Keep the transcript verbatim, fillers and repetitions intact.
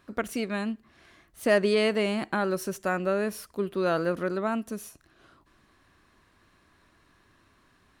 que perciben se adhiere a los estándares culturales relevantes.